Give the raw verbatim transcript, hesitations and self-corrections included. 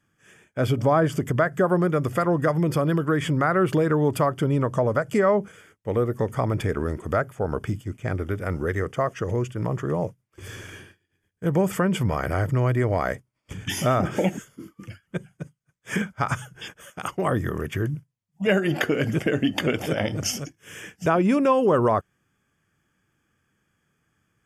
has advised the Quebec government and the federal government on immigration matters. Later, we'll talk to Nino Colavecchio, political commentator in Quebec, former P Q candidate and radio talk show host in Montreal. They're both friends of mine. I have no idea why. Uh, how, how are you, Richard? Very good. Very good. Thanks. Now, you know where Rock